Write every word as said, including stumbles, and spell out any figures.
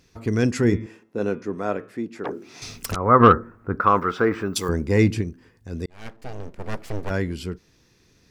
documentary than a dramatic feature. However, the conversations are engaging and the acting and production values are